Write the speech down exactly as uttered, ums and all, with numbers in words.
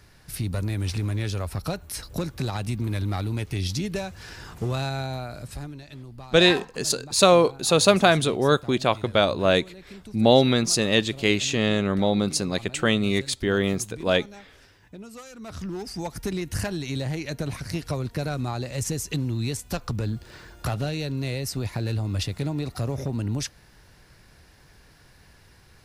في برنامج لمن يجرى فقط قلت العديد من المعلومات الجديدة وفهمنا إنه بعد. But it, so so sometimes at work we talk about like moments in education or moments in like a training experience that like. إنه زهير مخلوف وقت اللي دخل إلى هيئة الحقيقة والكرامة على أساس إنه يستقبل قضايا الناس ويحللهم مشاكلهم يلقى روحه من مشكلة